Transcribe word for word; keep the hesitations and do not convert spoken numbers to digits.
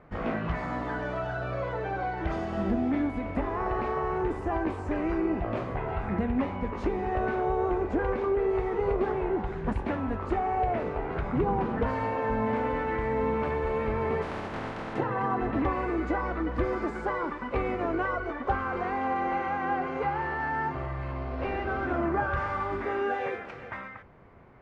The music dance and sing, they make the children really ring. I spend the day, your bed. Call it morning, driving through the sun, in and out the valley, yeah, in and around the lake.